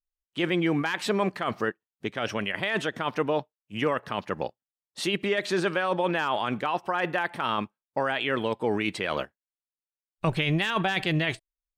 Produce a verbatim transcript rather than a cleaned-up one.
giving you maximum comfort because when your hands are comfortable, you're comfortable. C P X is available now on golf pride dot com or at your local retailer. Okay, now back in next